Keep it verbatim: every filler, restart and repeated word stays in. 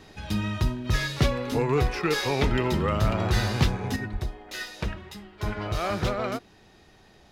for a trip on your ride. Uh-huh.